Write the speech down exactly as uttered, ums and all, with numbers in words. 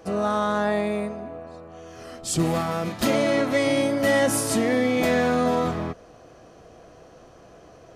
lines. So I'm giving this to you.